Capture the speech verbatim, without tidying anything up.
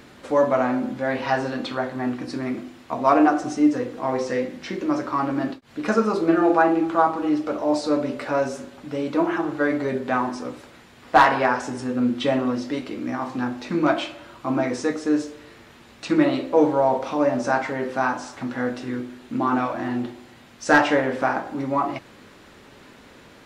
for, but I'm very hesitant to recommend consuming a lot of nuts and seeds. I always say treat them as a condiment because of those mineral binding properties, but also because they don't have a very good balance of fatty acids in them, generally speaking. They often have too much omega sixes, too many overall polyunsaturated fats compared to mono and saturated fat. We want